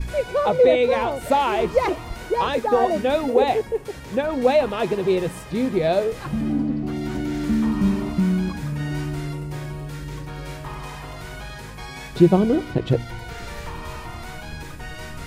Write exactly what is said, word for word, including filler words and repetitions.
of being outside. Yes, yes, I darling. thought, no way, no way am I going to be in a studio. Giovanna, picture.